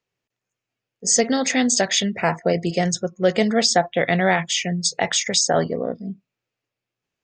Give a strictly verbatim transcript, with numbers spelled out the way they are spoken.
The signal transduction pathway begins with ligand-receptor interactions extracellularly.